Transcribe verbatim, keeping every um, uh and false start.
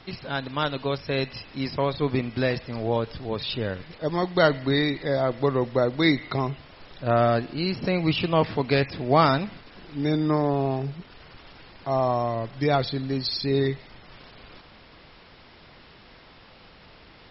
And the man of God said he's also been blessed in what was shared. Uh, he's saying we should not forget one. Nínú bí a ṣe lè ṣe